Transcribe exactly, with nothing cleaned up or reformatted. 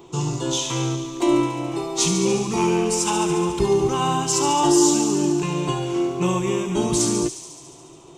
집문을 사려 돌아섰을 때 너의 모습